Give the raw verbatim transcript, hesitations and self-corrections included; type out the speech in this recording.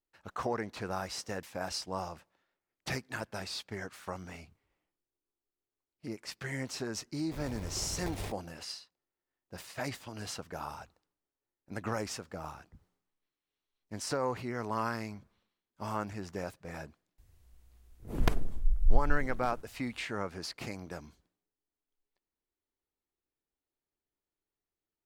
according to thy steadfast love. Take not thy spirit from me. He experiences, even in his sinfulness, the faithfulness of God and the grace of God. And so here, lying on his deathbed, wondering about the future of his kingdom,